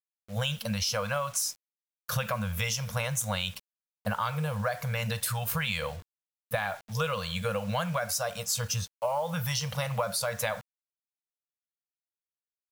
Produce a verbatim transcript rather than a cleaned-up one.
link in the show notes. Click on the Vision Plans link, and I'm going to recommend a tool for you that literally you go to one website, it searches all the Vision Plan websites at